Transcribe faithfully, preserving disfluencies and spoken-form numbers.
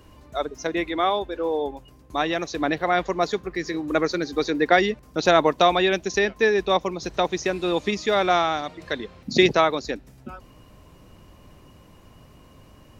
se habría quemado, pero más allá no se maneja más información porque dice que una persona en situación de calle, no se han aportado mayor antecedentes, de todas formas se está oficiando de oficio a la Fiscalía. Sí, estaba consciente.